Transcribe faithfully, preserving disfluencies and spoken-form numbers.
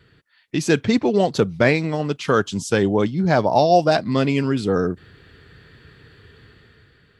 He said, people want to bang on the church and say, well, you have all that money in reserve.